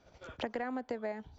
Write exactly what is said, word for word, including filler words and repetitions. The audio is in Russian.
программа тв